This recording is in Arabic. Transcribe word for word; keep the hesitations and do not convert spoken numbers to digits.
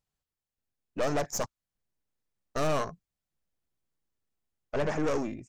لو انا لعبت صح. اه لعبه حلوه قوي.